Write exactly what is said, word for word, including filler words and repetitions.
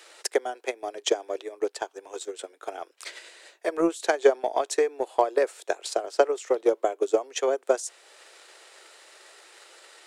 که من پیمان جمالی اون رو تقدیم حضورتون میکنم. امروز تجمعات مخالف در سراسر استرالیا برگزار می شود و